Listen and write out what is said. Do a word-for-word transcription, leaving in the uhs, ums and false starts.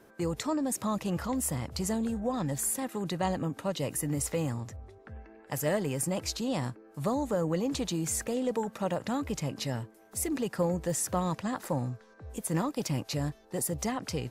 The autonomous parking concept is only one of several development projects in this field. As early as next year, Volvo will introduce scalable product architecture, simply called the SPA platform. It's an architecture that's adapted